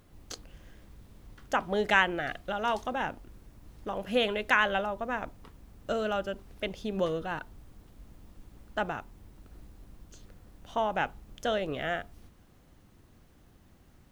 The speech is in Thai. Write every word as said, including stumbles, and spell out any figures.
จับมือกันน่ะแล้วเราก็แบบร้องเพลงด้วยกันแล้วเราก็แบบเออเราจะเป็นทีมเวิร์กอะแต่แบบพอแบบเจออย่างเงี้ย